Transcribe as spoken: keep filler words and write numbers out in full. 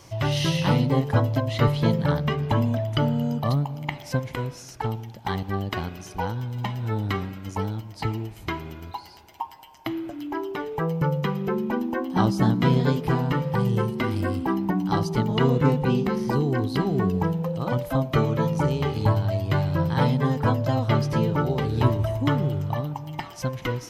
Eine kommt im Schiffchen an und zum Schluss kommt eine ganz langsam zu Fuß. Aus Amerika, ei, ei, aus dem Ruhrgebiet, so, so, und vom Bodensee, ja, ja. Einer kommt auch aus Tirol, juhu, und zum Schluss